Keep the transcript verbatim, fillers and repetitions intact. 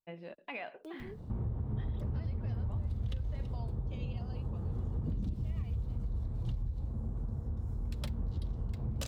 Inveja. Aquela. Olha com ela, deve ser bom, porque aí ela economiza dois mil reais, né?